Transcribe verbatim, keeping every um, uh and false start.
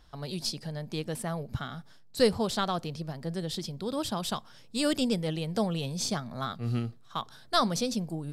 我们预期可能跌个三五趴，最后杀到跌停板，跟这个事情多多少少也有一点点的联动联想啦。嗯哼，好，那我们先请股鱼